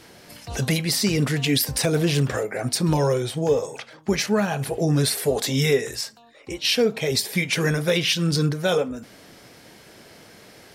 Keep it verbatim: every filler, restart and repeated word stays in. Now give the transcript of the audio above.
The B B C introduced the television programme Tomorrow's World, which ran for almost forty years. It showcased future innovations and development.